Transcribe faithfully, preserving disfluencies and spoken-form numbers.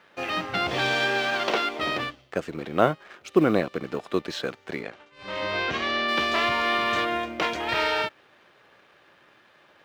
Καθημερινά στον εννιά πενήντα οκτώ της ΕΡΤ τρία.